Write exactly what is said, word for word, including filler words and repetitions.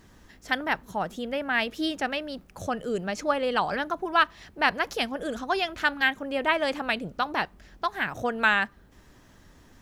ฉันแบบขอทีมได้ไหมพี่จะไม่มีคนอื่นมาช่วยเลยหรอแล้วก็พูดว่าแบบนักเขียนคนอื่นเขาก็ยังทำงานคนเดียวได้เลยทำไมถึงต้องแบบต้องหาคนมา